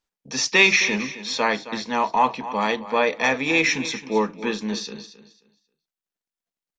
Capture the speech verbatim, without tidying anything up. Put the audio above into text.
The station site is now occupied by aviation support businesses.